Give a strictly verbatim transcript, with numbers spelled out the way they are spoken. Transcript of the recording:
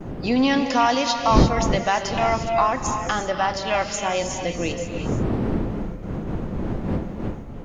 Union College offers the Bachelor of Arts and the Bachelor of Science degree.